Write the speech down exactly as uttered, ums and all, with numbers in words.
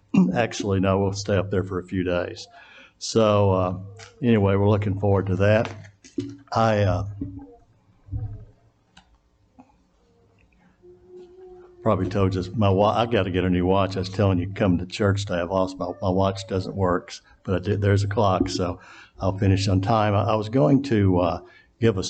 Actually, no, we'll stay up there for a few days. So uh, anyway, we're looking forward to that. I uh, probably told you my watch. I got to get a new watch. I was telling you, coming to church today, I've lost my, my watch. Doesn't work, but I did, there's a clock, so I'll finish on time. I, I was going to uh, give a